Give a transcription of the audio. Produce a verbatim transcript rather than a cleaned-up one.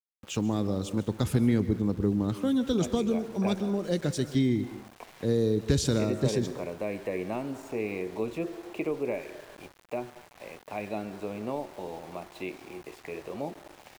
της ομάδας με το καφενείο που ήταν τα προηγούμενα χρόνια. Τέλος πάντων, ο Μάκλεμορ έκατσε εκεί ε, τέσσερα, τέσσερις...